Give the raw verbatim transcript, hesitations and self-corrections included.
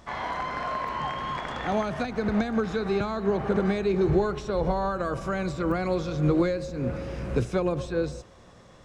I want to thank the members of the inaugural committee who worked so hard, our friends, the Reynoldses and the Witts and the Phillipses.